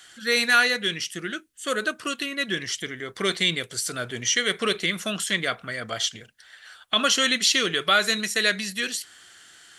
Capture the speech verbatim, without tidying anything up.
R N A'ya dönüştürülüp sonra da proteine dönüştürülüyor. Protein yapısına dönüşüyor ve protein fonksiyon yapmaya başlıyor. Ama şöyle bir şey oluyor. Bazen mesela biz diyoruz